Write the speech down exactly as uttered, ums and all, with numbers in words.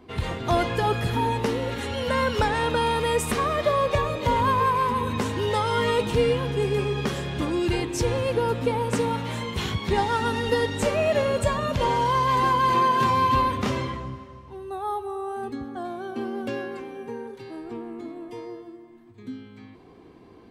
어떡하니 내 맘 안에 사고가 나 너의 기억이 부딪히고 깨져 파편도 찌르잖아 너무 아파